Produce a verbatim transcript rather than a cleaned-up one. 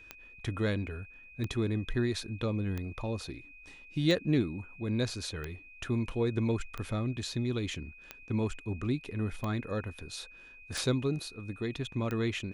to grandeur, and to an imperious and domineering policy. He yet knew, when necessary, to employ the most profound dissimulation, the most oblique and refined artifice, the semblance of the greatest moderation